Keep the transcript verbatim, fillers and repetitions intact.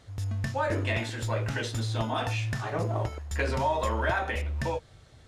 Why do gangsters like Christmas so much? I don't know. Because of all the rapping. Oh.